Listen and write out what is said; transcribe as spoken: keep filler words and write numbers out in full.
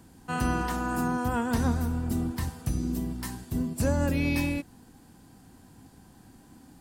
dari